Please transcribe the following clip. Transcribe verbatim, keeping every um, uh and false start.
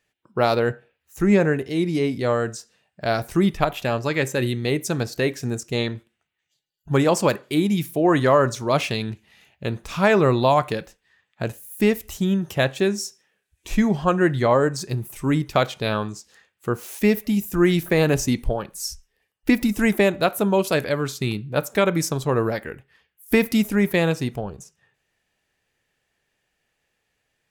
rather, three hundred eighty-eight yards, uh, three touchdowns. Like I said, he made some mistakes in this game, but he also had eighty-four yards rushing. And Tyler Lockett had fifteen catches, two hundred yards, and three touchdowns for fifty-three fantasy points. fifty-three fan. That's the most I've ever seen. That's got to be some sort of record. fifty-three fantasy points.